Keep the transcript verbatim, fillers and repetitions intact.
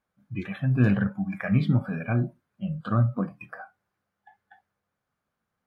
Dirigente del republicanismo federal, entró en política.